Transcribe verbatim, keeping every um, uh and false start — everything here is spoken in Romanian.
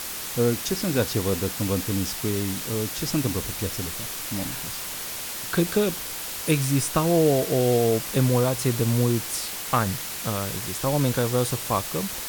Ce senzație vă dă când vă întâlniți cu ei? Ce se întâmplă pe piață de fapt în momentul ăsta? Cred că exista o, o emulație de mulți ani. Existau oameni care vreau să facă